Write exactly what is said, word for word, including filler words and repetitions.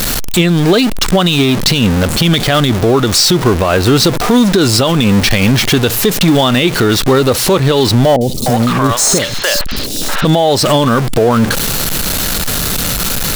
In late twenty eighteen, the Pima County Board of Supervisors approved a zoning change to the fifty-one acres where the Foothills Mall currently sits. The mall's owner, Bourne